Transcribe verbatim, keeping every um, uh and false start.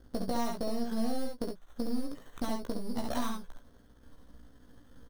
the bad, the good, the food, like, uh,